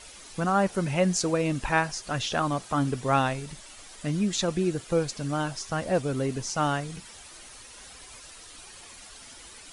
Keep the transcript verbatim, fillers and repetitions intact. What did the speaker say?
When I from hence away am past, I shall not find a bride, and you shall be the first and last I ever lay beside.